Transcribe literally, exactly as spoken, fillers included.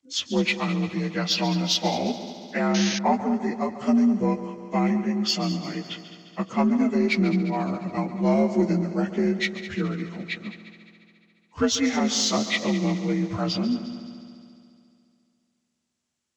which I will be a guest on this fall, and author of the upcoming book Binding Sunlight, a coming-of-age memoir about love within the wreckage of purity culture. Chrissy has such a lovely presence.